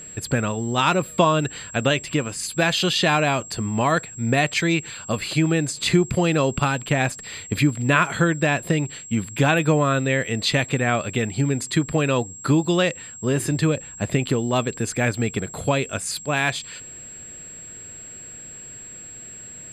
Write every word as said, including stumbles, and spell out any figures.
It's been a lot of fun. I'd like to give a special shout out to Mark Metry of Humans two point oh podcast. If you've not heard that thing, you've got to go on there and check it out. Again, Humans two point oh, Google it, listen to it. I think you'll love it. This guy's making a quite a splash.